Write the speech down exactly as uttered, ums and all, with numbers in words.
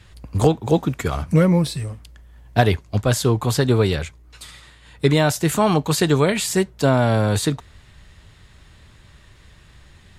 Gros, gros coup de cœur, là. Ouais, moi aussi, ouais. Allez, on passe au conseil de voyage. Eh bien, Stéphane, mon conseil de voyage, c'est un, c'est le